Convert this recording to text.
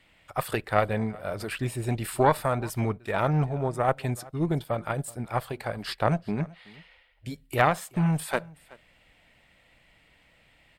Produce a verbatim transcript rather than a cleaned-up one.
Afrika, denn also schließlich sind die Vorfahren des modernen Homo sapiens irgendwann einst in Afrika entstanden. Die ersten Ver